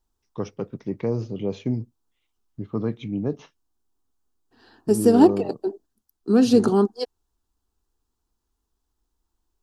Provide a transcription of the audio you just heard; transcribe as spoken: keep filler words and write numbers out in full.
Je coche pas toutes les cases, je l'assume. Il faudrait que je m'y mette. Et c'est Mais vrai que euh, moi, j'ai dis-moi. grandi